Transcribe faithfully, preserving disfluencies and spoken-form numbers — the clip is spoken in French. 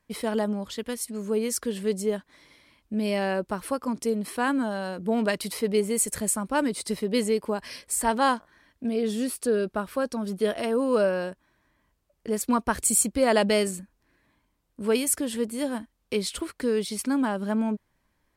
faire l'amour. Je sais pas si vous voyez ce que je veux dire. Mais euh, parfois, quand t'es une femme, euh, bon, bah, tu te fais baiser, c'est très sympa, mais tu te fais baiser, quoi. Ça va. Mais juste, euh, parfois, t'as envie de dire, eh oh, euh, laisse-moi participer à la baise. Vous voyez ce que je veux dire ? Et je trouve que Ghislain m'a vraiment